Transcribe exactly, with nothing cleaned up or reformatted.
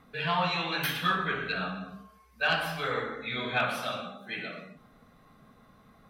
how you'll interpret them, that's where you have some freedom.